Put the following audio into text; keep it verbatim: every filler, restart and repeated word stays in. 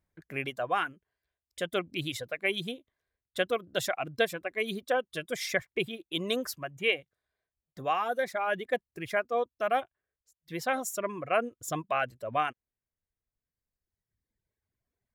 क्रीडितवान्, चतुर्भिः शतकैः, चतुर्दश अर्धशतकैः च चतुष्षष्टिः इन्निङ्ग्स् मध्ये द्वादशाधिकत्रिशतोत्तरद्विसहस्रं रन् सम्पादितवान्।